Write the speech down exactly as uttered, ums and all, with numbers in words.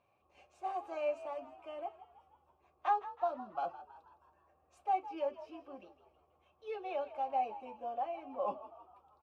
サザエさんからアンパンマン、スタジオジブリ、夢を叶えてドラえもん。